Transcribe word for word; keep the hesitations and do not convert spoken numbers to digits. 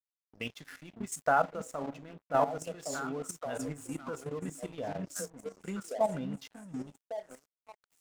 Identifica o estado da saúde mental das pessoas nas visitas domiciliares, principalmente